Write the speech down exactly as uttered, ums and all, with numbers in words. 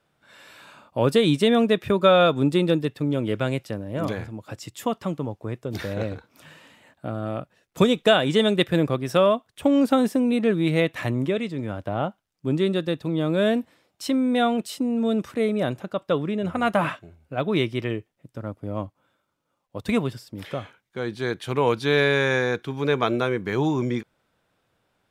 어제 이재명 대표가 문재인 전 대통령 예방했잖아요. 네. 그래서 뭐 같이 추어탕도 먹고 했던데 어, 보니까 이재명 대표는 거기서 총선 승리를 위해 단결이 중요하다. 문재인 전 대통령은 친명, 친문 프레임이 안타깝다. 우리는 하나다라고 얘기를 했더라고요. 어떻게 보셨습니까? 그러니까 이제 저는 어제 두 분의 만남이 매우 의미가